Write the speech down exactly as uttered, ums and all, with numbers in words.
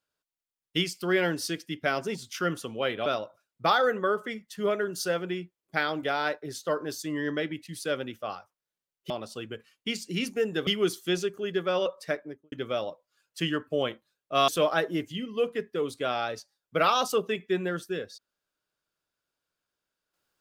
He's three hundred sixty pounds. He needs to trim some weight. Byron Murphy, two hundred seventy pound guy, is starting his senior year, maybe two seventy-five, honestly. But he's he's been he was physically developed, technically developed. To your point, uh, so I, if you look at those guys, but I also think then there's this.